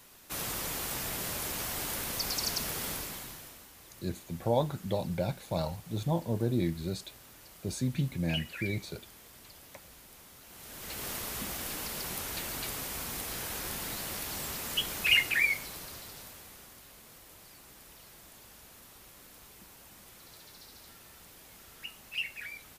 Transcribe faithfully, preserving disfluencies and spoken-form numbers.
If the prog.back file does not already exist, the cp command creates it.